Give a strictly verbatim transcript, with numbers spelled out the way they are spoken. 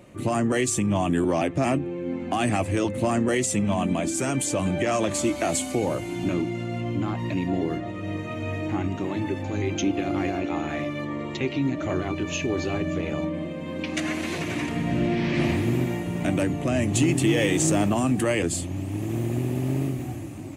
Climb racing on your iPad? I have hill climb racing on my Samsung Galaxy S four. No, not anymore. I'm going to play G T A, taking a car out of Shoreside Vale. And I'm playing G T A San Andreas.